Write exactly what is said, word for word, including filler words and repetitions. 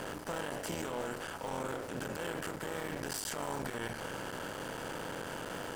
Paratior, or the better prepared, the stronger.